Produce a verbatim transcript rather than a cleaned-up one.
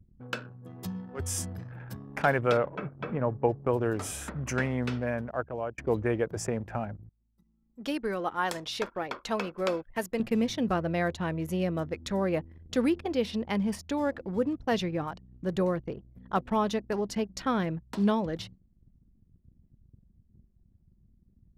What's kind of a, you know, boat builder's dream and archaeological dig at the same time? Gabriola Island shipwright Tony Grove has been commissioned by the Maritime Museum of Victoria to recondition an historic wooden pleasure yacht, the Dorothy, a project that will take time, knowledge,